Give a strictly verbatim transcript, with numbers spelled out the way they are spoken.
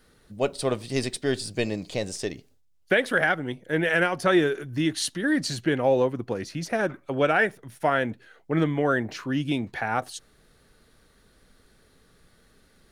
what sort of his experience has been in Kansas City. Thanks for having me. And and I'll tell you, the experience has been all over the place. He's had what I find one of the more intriguing paths